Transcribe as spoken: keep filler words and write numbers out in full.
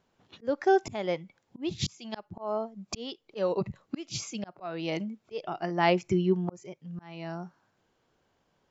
Local talent. Which Singapore dead oh, which Singaporean dead or alive do you most admire?